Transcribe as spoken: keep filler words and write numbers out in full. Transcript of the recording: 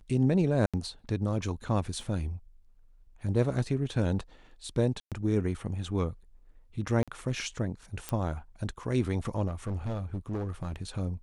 In many lands did Nigel carve his fame, and ever as he returned, spent and weary from his work, he drank fresh strength and fire and craving for honour from her who glorified his home.